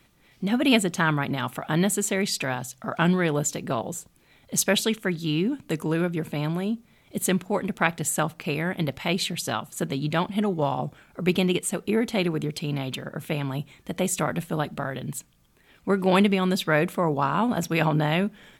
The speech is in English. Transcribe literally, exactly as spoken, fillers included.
Nobody has a time right now for unnecessary stress or unrealistic goals. Especially for you, the glue of your family, it's important to practice self-care and to pace yourself so that you don't hit a wall or begin to get so irritated with your teenager or family that they start to feel like burdens. We're going to be on this road for a while, as we all know,